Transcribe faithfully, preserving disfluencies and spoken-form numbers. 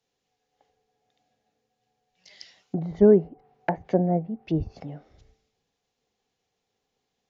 джой останови песню